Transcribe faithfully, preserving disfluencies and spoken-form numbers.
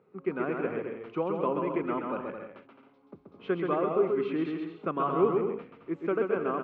के नायक रहे John downy के नाम पर है। शनिवार को एक विशेष समारोह में इस सड़क का नाम